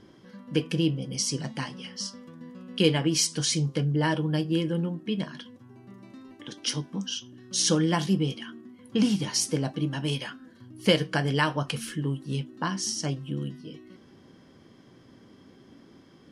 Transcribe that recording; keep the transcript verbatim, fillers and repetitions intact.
de crímenes y batallas. ¿Quién ha visto sin temblar un hayedo en un pinar? Los chopos son la ribera, liras de la primavera, cerca del agua que fluye, pasa y huye,